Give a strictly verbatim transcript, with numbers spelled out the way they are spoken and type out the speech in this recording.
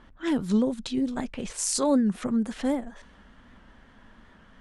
I have loved you like a son from the first.